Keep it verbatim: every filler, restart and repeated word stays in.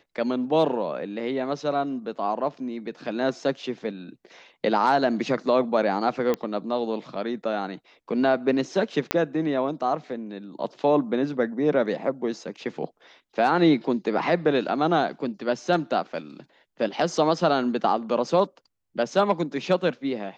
كمن بره، اللي هي مثلا بتعرفني، بتخلينا نستكشف ال- العالم بشكل اكبر. يعني انا فاكر كنا بناخد الخريطة، يعني كنا بنستكشف كده الدنيا، وانت عارف ان الاطفال بنسبة كبيرة بيحبوا يستكشفوا. فيعني كنت بحب للامانة، كنت بستمتع في ال... في الحصة مثلا بتاع الدراسات، بس انا ما كنتش شاطر فيها.